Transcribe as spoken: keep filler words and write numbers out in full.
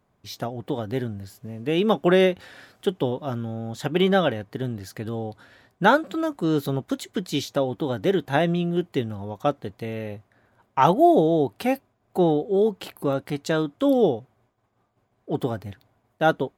した音が出るんですね。で、今これちょっとあの喋りながらやってるんですけど、なんとなくそのプチプチした音が出るタイミングっていうのが分かってて、顎を結構大きく開けちゃうと音が出る。で、あと